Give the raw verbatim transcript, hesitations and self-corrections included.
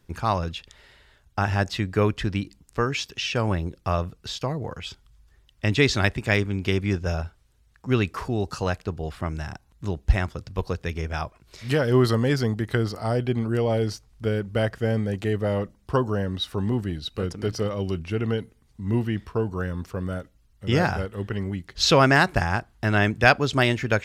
in college, I had to go to the first showing of Star Wars. And Jason, I think I even gave you the really cool collectible from that little pamphlet, the booklet they gave out. Yeah, it was amazing because I didn't realize that back then they gave out programs for movies, but that's, that's a, a legitimate movie program from that, that, yeah. that opening week. So I'm at that, and I'm that was my introduction